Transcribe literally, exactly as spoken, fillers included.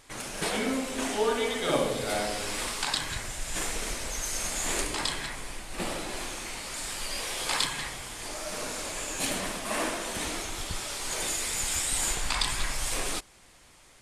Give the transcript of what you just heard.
two forty to go, Zach.